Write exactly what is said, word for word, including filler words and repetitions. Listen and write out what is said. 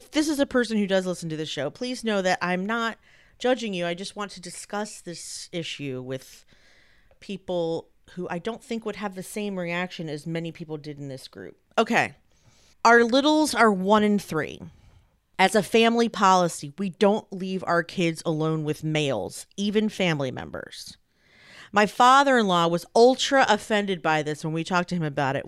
if this is a person who does listen to this show, please know that I'm not judging you. I just want to discuss this issue with people who I don't think would have the same reaction as many people did in this group. Okay. Our littles are one and three. As a family policy, we don't leave our kids alone with males, even family members. My father-in-law was ultra offended by this when we talked to him about it.